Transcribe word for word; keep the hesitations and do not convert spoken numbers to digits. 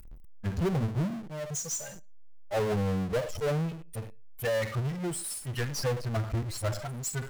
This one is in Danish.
Men det er noget. Ja, det er så sejt. Og øh, jeg tror, at da Cornelius igen sagde til mig, det er første gang,